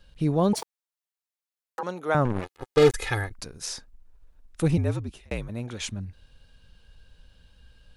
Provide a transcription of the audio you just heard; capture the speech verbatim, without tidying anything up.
He wants common ground with both characters, for he never became an Englishman.